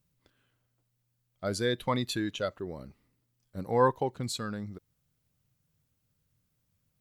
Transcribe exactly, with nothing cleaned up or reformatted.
Isaiah twenty-two, chapter one, an oracle concerning the